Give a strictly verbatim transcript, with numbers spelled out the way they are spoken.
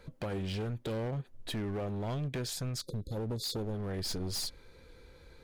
by Gento to run long-distance competitive sailing races.